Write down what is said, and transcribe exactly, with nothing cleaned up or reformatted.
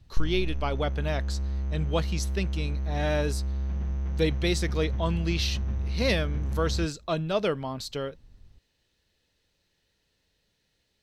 created by Weapon X and what he's thinking as they basically unleash him versus another monster.